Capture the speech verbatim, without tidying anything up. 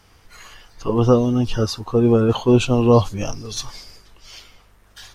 تا بتوانند کسب و کاری برای خودشان راه بیاندازند.